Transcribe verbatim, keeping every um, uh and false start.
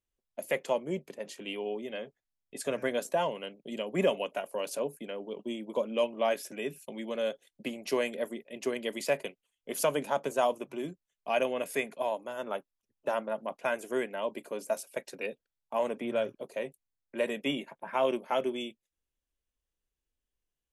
affect our mood potentially, or, you know, it's going to bring us down. And, you know, we don't want that for ourselves. You know, we, we've got long lives to live, and we want to be enjoying every, enjoying every second. If something happens out of the blue, I don't want to think, oh man, like, damn, my plan's ruined now because that's affected it. I want to be like, okay, let it be. How do, how do we,